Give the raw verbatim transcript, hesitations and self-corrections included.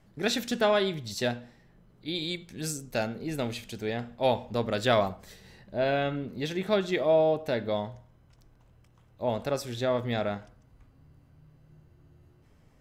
Gra się wczytała i widzicie. I, i ten, i znowu się wczytuje. O, dobra, działa. Um, jeżeli chodzi o tego. O, teraz już działa w miarę.